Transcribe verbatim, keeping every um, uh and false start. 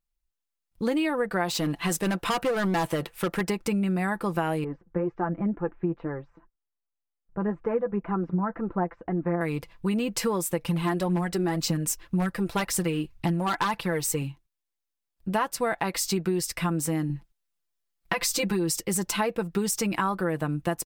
Linear regression has been a popular method for predicting numerical values based on input features. But as data becomes more complex and varied, we need tools that can handle more dimensions, more complexity, and more accuracy. That's where XGBoost comes in. XGBoost is a type of boosting algorithm that's